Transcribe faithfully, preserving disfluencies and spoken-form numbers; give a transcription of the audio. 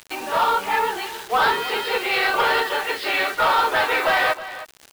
All caroling, one, two, three, one, two, three, cheer from everywhere.